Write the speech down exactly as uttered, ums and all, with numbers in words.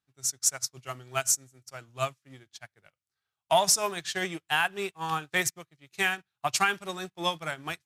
the Successful Drumming Lessons, and so I'd love for you to check it out. Also, make sure you add me on Facebook if you can. I'll try and put a link below, but I might